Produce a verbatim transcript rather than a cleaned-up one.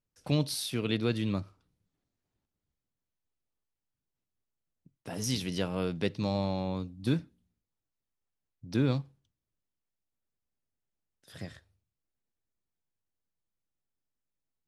Compte sur les doigts d'une main. Vas-y, je vais dire euh, bêtement deux. Deux, hein, frère.